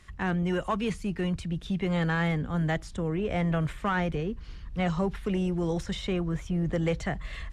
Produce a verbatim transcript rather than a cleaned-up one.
Um, they were obviously going to be keeping an eye on, on that story, and on Friday, uh, hopefully we'll also share with you the letter